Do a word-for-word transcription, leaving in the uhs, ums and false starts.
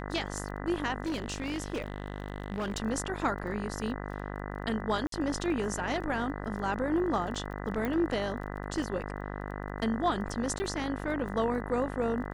Yes, we have the entries here. One to Mister Harker, you see, and one to Mister Josiah Brown of Laburnum Lodge, Laburnum Vale, Chiswick, and one to Mister Sandford of Lower Grove Road,